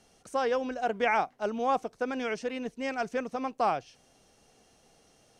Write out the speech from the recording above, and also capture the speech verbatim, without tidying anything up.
أقصى يوم الأربعاء الموافق ثمانية وعشرين اثنين ألفين وثمانية عشر